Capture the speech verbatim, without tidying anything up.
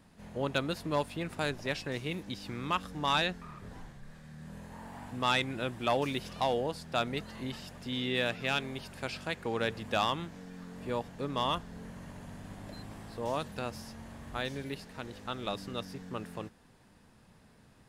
Und da müssen wir auf jeden Fall sehr schnell hin. Ich mach mal mein äh, Blaulicht aus, damit ich die Herren nicht verschrecke oder die Damen, wie auch immer. So, das eine Licht kann ich anlassen, das sieht man von